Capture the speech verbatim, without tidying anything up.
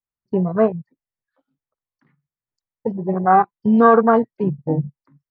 últimamente. Esto se llama Normal People.